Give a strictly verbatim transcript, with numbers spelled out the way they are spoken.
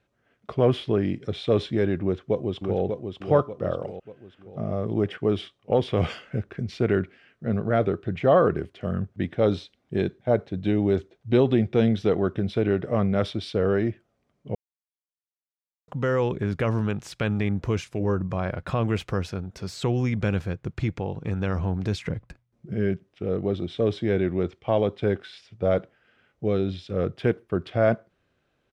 closely associated with what was called what was pork what barrel, was called, what was called. Uh, which was also considered a rather pejorative term because it had to do with building things that were considered unnecessary. Pork barrel is government spending pushed forward by a congressperson to solely benefit the people in their home district. It uh, was associated with politics that was uh, tit for tat.